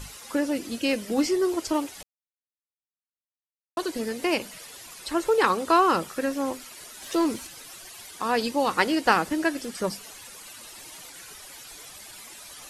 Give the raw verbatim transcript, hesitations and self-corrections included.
그래서 이게 모시는 것처럼 써도 되는데 잘 손이 안 가. 그래서 좀 아 이거 아니다 생각이 좀 들었어.